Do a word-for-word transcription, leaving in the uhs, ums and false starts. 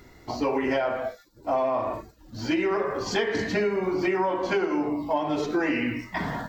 So we have uh, zero, six two zero two on the screen.